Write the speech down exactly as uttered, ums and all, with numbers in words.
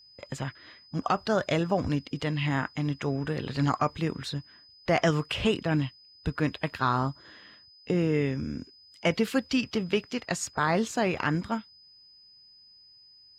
altså, hun opdagede alvorligt i den her anekdote, eller den her oplevelse, da advokaterne begyndte at græde. Øh, er det fordi, det er vigtigt at spejle sig i andre?